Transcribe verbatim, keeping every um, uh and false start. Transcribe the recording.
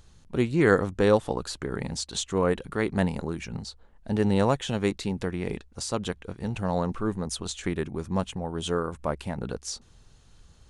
But a year of baleful experience destroyed a great many illusions, and in the election of eighteen thirty-eight, the subject of internal improvements was treated with much more reserve by candidates.